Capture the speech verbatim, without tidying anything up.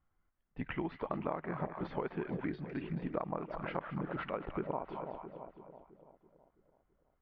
Die Klosteranlage hat bis heute im Wesentlichen die damals geschaffene Gestalt bewahrt.